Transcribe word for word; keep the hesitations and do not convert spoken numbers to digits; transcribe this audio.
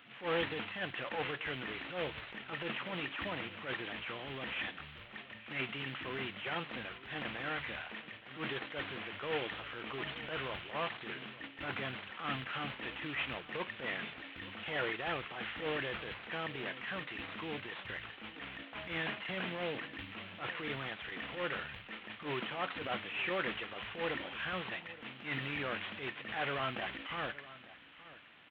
for his attempt to overturn the results of the twenty twenty presidential election. Nadine Fareed Johnson of PEN America, who discusses the goals of her group's federal lawsuit against unconstitutional book bans carried out by Florida's Escambia County School District. And Tim Rowland, a freelance reporter, who talks about the shortage of affordable housing in New York State's Adirondack Park